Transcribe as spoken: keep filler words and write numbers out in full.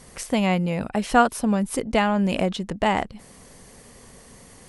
Next thing I knew, I felt someone sit down on the edge of the bed.